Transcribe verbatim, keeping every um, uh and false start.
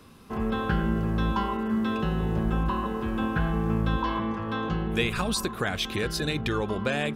They house the crash kits in a durable bag